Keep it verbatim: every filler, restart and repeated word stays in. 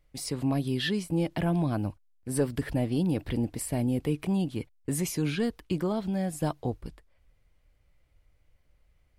в моей жизни роману, за вдохновение при написании этой книги, за сюжет и, главное, за опыт.